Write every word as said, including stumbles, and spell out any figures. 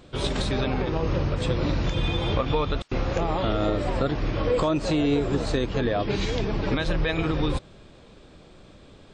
Season में अच्छे और बहुत अच्छे। सर कौन सी उससे खेले आप? मैं सर बेंगलुरु बुल्स